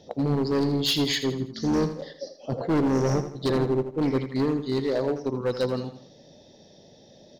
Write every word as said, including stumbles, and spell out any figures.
kumuhozaho ijisho bitume akwinuraho kugira ngo urukundo rwiyongere ahubwo ruragabanuka.